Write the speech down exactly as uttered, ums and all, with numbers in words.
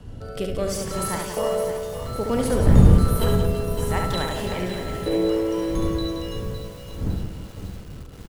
結婚してください。ここに住む。さっきまで決める。